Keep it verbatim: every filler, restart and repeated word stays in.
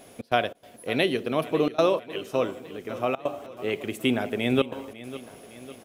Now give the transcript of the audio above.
pensar en ello. Tenemos por un lado el sol, del que nos ha hablado eh, Cristina, teniendo... teniendo